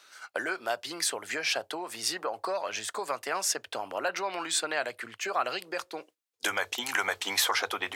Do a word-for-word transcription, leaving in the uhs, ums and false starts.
Le mapping sur le vieux château, visible encore jusqu'au vingt et un septembre. L'adjoint montluçonnais à la culture, Alric Berton. De mapping, le mapping sur le château des